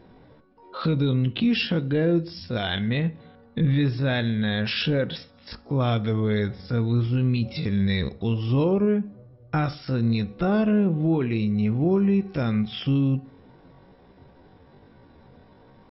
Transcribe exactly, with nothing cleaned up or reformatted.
Ходунки шагают сами, вязальная шерсть складывается в изумительные узоры, а санитары волей-неволей танцуют